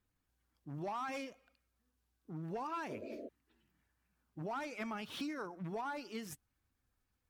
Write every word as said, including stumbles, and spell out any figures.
Why? Why? Why am I here? Why is